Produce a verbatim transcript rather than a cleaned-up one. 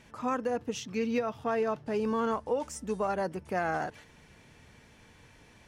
کار ده پشگیری خواهی پیمان اوکس دوباره دکر.